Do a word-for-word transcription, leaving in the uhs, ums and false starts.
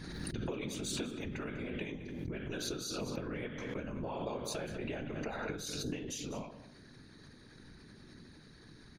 The police were still interrogating witnesses of the rape when a mob outside began to practice lynch law.